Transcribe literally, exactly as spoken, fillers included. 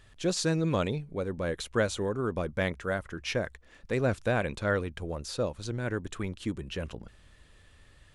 Just send the money, whether by express order or by bank draft or check. They left that entirely to oneself as a matter between Cuban gentlemen.